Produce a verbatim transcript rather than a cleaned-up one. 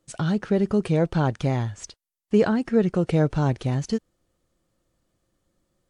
iCritical Care Podcast. The iCritical Care Podcast is